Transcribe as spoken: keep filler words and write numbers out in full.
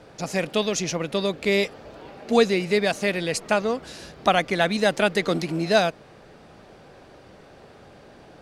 Hacer todos y sobre todo qué puede y debe hacer el Estado para que la vida trate con dignidad.